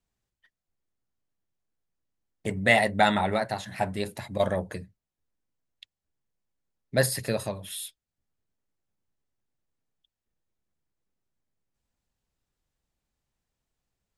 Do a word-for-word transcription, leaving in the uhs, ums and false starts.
اتباعت بقى مع الوقت عشان حد يفتح بره وكده. بس كده خلاص.